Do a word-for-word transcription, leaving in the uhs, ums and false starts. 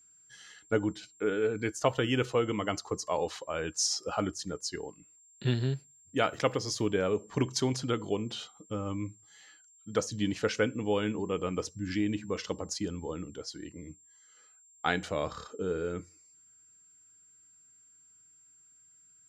Na gut, äh, jetzt taucht ja jede Folge mal ganz kurz auf als Halluzination. Mhm. Ja, ich glaube, das ist so der Produktionshintergrund, ähm, dass die die nicht verschwenden wollen oder dann das Budget nicht überstrapazieren wollen und deswegen einfach äh,